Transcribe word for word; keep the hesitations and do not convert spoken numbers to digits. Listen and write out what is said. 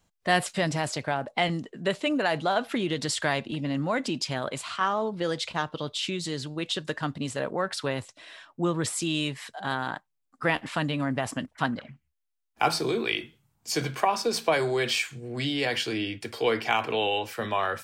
That's fantastic, Rob. And the thing that I'd love for you to describe even in more detail is how Village Capital chooses which of the companies that it works with will receive uh, grant funding or investment funding. Absolutely. So the process by which we actually deploy capital from our